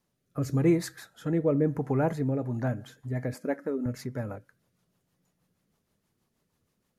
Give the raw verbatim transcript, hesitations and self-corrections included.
Els mariscs són igualment populars i molt abundants, ja que es tracta d'un arxipèlag.